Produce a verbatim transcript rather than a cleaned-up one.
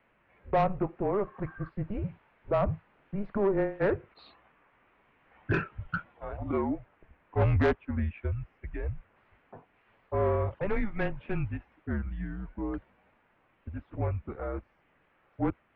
Ma'am, Doctor of Quickville City. Ma'am, please go ahead. Uh, hello. Congratulations again. Uh, I know you've mentioned this earlier, but I just want to ask, what